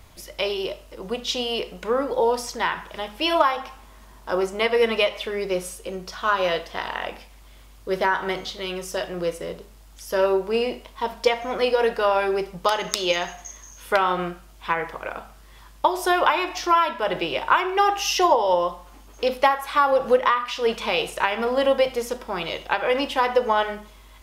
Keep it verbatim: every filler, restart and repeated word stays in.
a witchy brew or snack, and I feel like I was never going to get through this entire tag without mentioning a certain wizard. So we have definitely got to go with Butterbeer from Harry Potter. Also, I have tried Butterbeer. I'm not sure if that's how it would actually taste. I'm a little bit disappointed. I've only tried the one